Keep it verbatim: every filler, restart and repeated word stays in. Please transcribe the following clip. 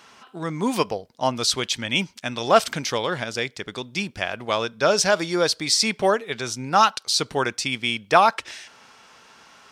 Removable on the Switch Mini, and the left controller has a typical D-pad. While it does have a U S B C port, it does not support a T V dock.